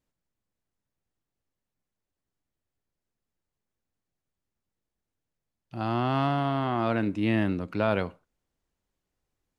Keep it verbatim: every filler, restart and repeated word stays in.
Ah, ahora entiendo, claro.